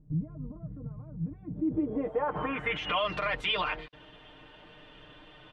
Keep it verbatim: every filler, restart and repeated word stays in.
Я сброшу на вас двести пятьдесят тысяч тонн тротила.